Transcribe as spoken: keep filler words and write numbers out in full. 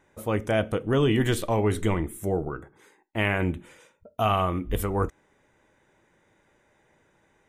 like that, but really you're just always going forward. And um, if it were